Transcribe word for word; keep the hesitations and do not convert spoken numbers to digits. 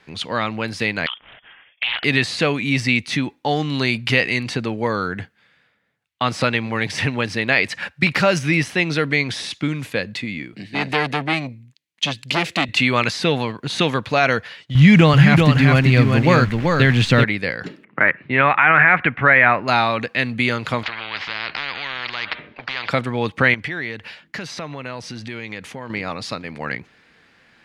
or on Wednesday night. It is so easy to only get into the Word on Sunday mornings and Wednesday nights because these things are being spoon-fed to you. Mm-hmm. They're they're being just gifted to you on a silver silver platter. You don't have you don't to do have any, to do of, any the work. of the work. They're just already there. Right. You know, I don't have to pray out loud and be uncomfortable with that, or like be uncomfortable with praying, period, because someone else is doing it for me on a Sunday morning.